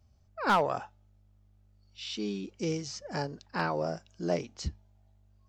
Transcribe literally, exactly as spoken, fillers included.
Hour. She is an hour late.